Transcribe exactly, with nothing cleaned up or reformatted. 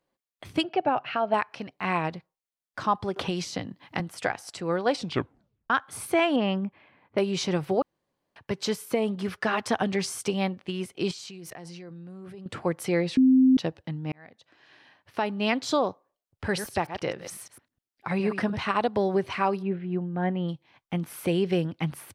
think about how that can add complication and stress to a relationship. Not saying that you should avoid, but just saying you've got to understand these issues as you're moving towards serious relationship and marriage. Financial perspectives. Are you compatible with how you view money and saving and